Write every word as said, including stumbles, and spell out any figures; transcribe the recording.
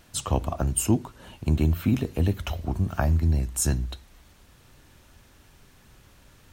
Ganzkörperanzug, in den viele Elektroden eingenäht sind.